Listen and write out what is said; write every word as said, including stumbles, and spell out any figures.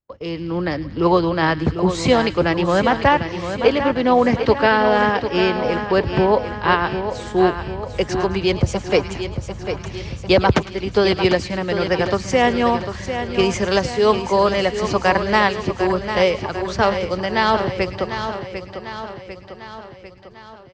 En una, luego de una discusión y con ánimo de matar, él le propinó una estocada en el cuerpo a su exconviviente esa fecha. Y además por delito de violación a menor de catorce años, que dice relación con el acceso carnal que tuvo este acusado, este condenado respecto